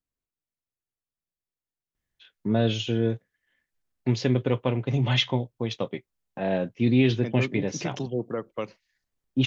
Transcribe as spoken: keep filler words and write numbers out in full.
Mas eh, comecei-me a preocupar um bocadinho mais com, com este tópico. Ah, teorias da Então, o que é que conspiração. te levou a preocupar?